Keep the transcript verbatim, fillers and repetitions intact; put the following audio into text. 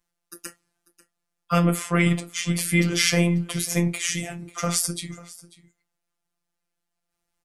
I'm afraid she'd feel ashamed to think she hadn't trusted you.